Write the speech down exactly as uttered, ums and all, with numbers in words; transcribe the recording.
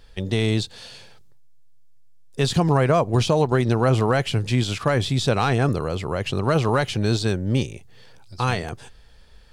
days. It's coming right up. We're celebrating the resurrection of Jesus Christ. He said, I am the resurrection. The resurrection is in me. That's I right. am.